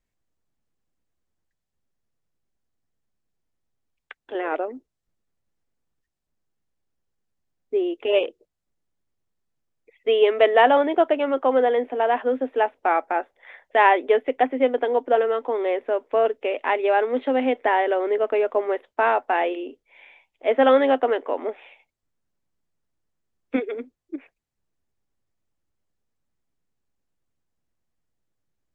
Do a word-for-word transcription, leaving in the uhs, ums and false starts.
Claro, sí, que sí, en verdad lo único que yo me como de la ensalada rusa es las papas. O sea, yo sí casi siempre tengo problemas con eso porque al llevar mucho vegetal, lo único que yo como es papa y eso es lo único que me como.